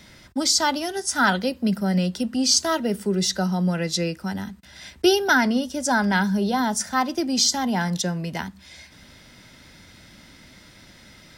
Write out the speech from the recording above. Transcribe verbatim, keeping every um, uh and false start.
مشتریان رو ترغیب میکنه که بیشتر به فروشگاه ها مراجعه کنن. به این معنی که در نهایت خرید بیشتری انجام میدن.